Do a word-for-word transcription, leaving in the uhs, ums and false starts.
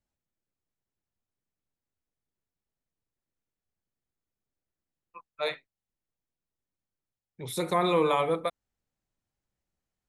أيوة. وخصوصا كمان لو العربيات بقى